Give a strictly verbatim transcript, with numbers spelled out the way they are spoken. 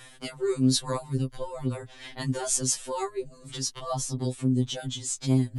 Their rooms were over the parlor, and thus as far removed as possible from the judge's den.